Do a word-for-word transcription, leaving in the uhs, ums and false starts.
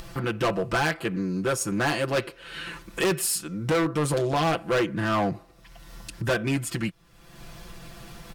having to double back and this and that. And like, it's there. There's a lot right now that needs to be